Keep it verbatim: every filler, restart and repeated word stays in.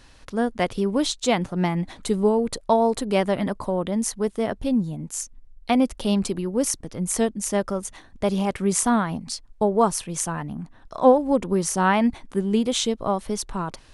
that he wished gentlemen to vote all together in accordance with their opinions, and it came to be whispered in certain circles that he had resigned, or was resigning, or would resign the leadership of his party.